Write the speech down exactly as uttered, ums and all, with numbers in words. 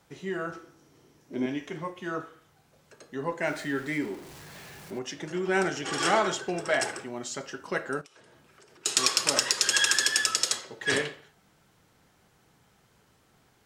here, and then you can hook your your hook onto your D-loop. And what you can do then is you can draw this spool back. You want to set your clicker for a click. Okay?